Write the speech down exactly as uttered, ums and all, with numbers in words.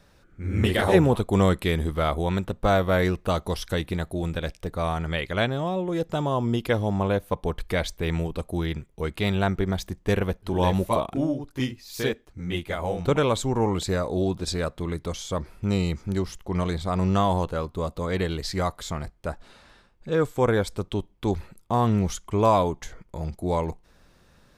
Mikä Ei muuta kuin oikein hyvää huomenta, päivää, iltaa, koska ikinä kuuntelettekaan. Meikäläinen on Allu ja tämä on Mikä homma leffa-podcast, ei muuta kuin oikein lämpimästi tervetuloa leffa mukaan. Uutiset, mikä homma. Todella surullisia uutisia tuli tossa, niin just kun olin saanut nauhoiteltua tuon edellisjakson, että Euforiasta tuttu Angus Cloud on kuollut.